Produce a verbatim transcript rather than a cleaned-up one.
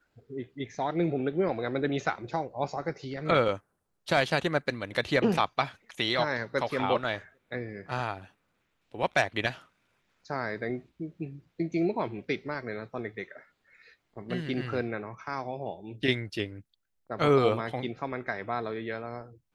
อีกอีกซอสหนึ่งผมนึกไม่ออกเหมือนกันมันจะมีสามช่องอ๋อซอสกระเทียมเออใช่ใช่ที่มันเป็นเหมือนกระเทียมสับปะสีออกขาวๆหน่อยเอออ่าผมว่าแปลกดีนะใช่แต่จริงๆเมื่อก่อนผมติดมากเลยนะตอนเด็กๆอ่ะมันกินเพลินนะเนาะข้าวเขาหอมจริงๆแต่พอมากินข้าวมันไก่บ้านเราเยอะๆแล้ว